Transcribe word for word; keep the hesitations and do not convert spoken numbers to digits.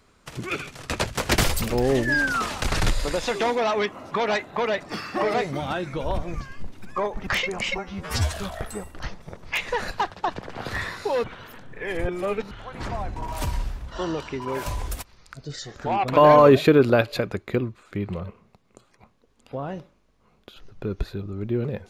Oh. But let's don't go that way. Go right, go right, go right. Oh my god. Go. Pick me up, Margie. Pick me up. What? eleven twenty-five. Unlucky, boy. Oh, you should have left check the kill feed, man. Why? Just the purpose of the video, innit?